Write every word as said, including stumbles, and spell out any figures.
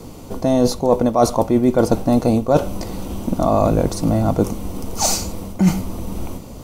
सकते हैं, इसको अपने पास कॉपी भी कर सकते हैं कहीं पर। लेट्स मैं यहाँ पे